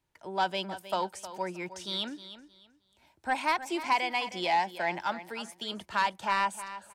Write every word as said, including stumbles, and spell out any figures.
loving folks for your team? Perhaps you've had an idea for an Umphrey's-themed podcast